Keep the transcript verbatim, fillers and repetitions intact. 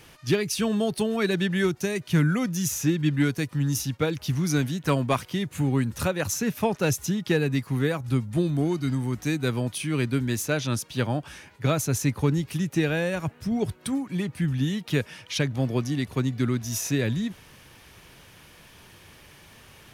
Direction Menton et la bibliothèque L'Odyssée, bibliothèque municipale qui vous invite à embarquer pour une traversée fantastique à la découverte de bons mots, de nouveautés, d'aventures et de messages inspirants grâce à ses chroniques littéraires pour tous les publics. Chaque vendredi, les chroniques de l'Odyssée à Livre